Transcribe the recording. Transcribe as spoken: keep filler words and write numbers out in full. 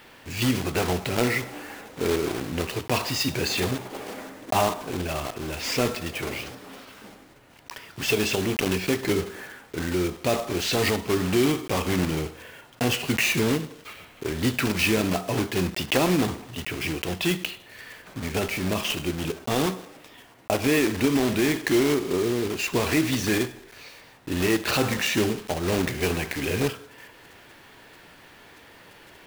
vivre davantage euh, notre participation à la, la Sainte Liturgie. Vous savez sans doute en effet que le pape Saint Jean-Paul deux, par une instruction Liturgiam Authenticam, liturgie authentique, du vingt-huit mars deux mille un, avait demandé que euh, soient révisées les traductions en langue vernaculaire